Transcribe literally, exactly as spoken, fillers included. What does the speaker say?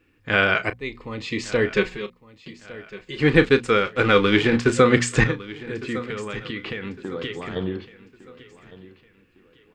Uh, I think once you start uh, to feel, once you start to, feel, even if it's a an illusion to some extent, that you feel like you can get.